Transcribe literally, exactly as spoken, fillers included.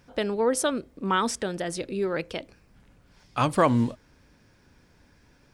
And what were some milestones as you were a kid? I'm from